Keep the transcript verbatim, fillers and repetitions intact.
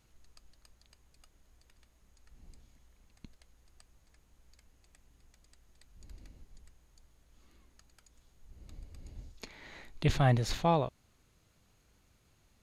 Defined as follows.